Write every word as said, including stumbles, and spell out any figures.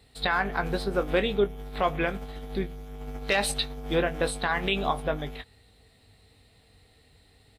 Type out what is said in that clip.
understand, and this is a very good problem to test your understanding of the mechanics.